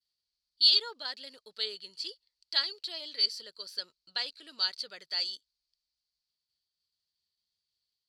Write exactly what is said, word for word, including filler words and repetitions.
ఏరో బార్లను ఉపయోగించి time trial రేసుల కోసం బైకులు మార్చబడతాయి.